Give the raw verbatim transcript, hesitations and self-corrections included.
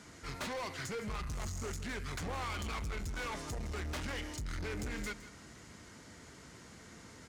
Fuck, and I got to get mine. I've been down from the gate, and in the